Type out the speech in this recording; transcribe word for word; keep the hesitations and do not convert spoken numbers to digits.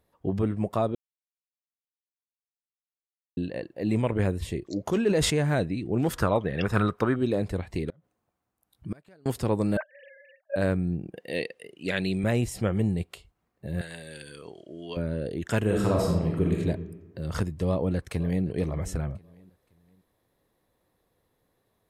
وبالمقابل اللي مر بهذا الشيء. وكل الأشياء هذه والمفترض يعني مثلا الطبيب اللي أنت رحتي له ما كان المفترض أنه يعني ما يسمع منك ويقرر خلاص إنه يقول لك لا خذ الدواء ولا تكلمين ويلا مع السلامة.